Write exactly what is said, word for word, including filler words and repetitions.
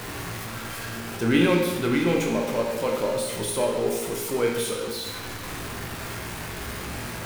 The relaunch, the relaunch of my podcast will start off with four episodes.